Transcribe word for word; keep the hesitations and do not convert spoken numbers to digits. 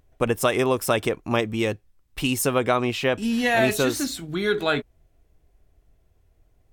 but it's like it looks like it might be a piece of a gummy ship. Yeah, it's says, just this weird like